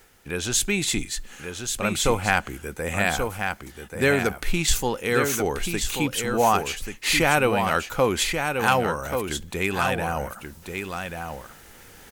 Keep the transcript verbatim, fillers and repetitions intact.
as a species. As a species. But I'm so happy that they have. I'm so happy that they They're have. They're the peaceful Air Force that keeps watch, that keeps shadowing watch, our coast shadowing hour our coast, after daylight hour. hour. After daylight hour.